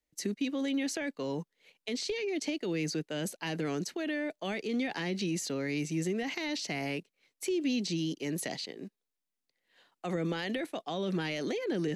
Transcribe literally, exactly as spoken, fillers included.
two people in your circle, and share your takeaways with us either on Twitter or in your I G stories using the hashtag T B G in session. A reminder for all of my Atlanta listeners